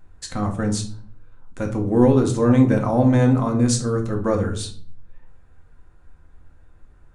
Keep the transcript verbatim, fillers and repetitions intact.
conference that the world is learning that all men on this earth are brothers.